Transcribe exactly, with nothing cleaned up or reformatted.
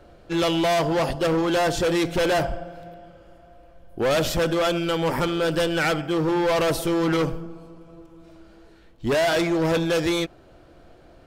إلا الله وحده لا شريك له، وأشهد أن محمدًا عبده ورسوله. يا أيها الذين